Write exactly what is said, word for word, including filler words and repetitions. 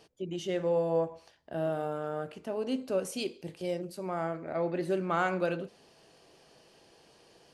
Ti dicevo, eh, che ti avevo detto? Sì, perché insomma avevo preso il mango, ero